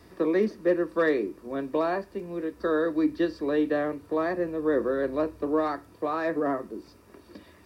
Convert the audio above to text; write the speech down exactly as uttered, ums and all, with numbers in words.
The least bit afraid. When blasting would occur, we'd just lay down flat in the river and let the rock fly around us.